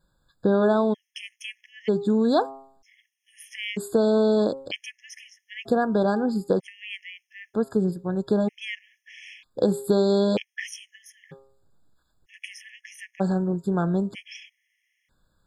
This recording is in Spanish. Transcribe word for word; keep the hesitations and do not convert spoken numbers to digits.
Peor aún, de lluvia. Este que era en verano, si está lloviendo, pues que se supone que era invierno, este pasando últimamente.